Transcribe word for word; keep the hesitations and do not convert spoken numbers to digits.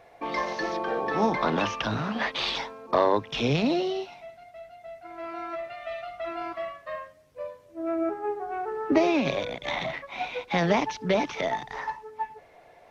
Oh, understand? Okay. There. That's better.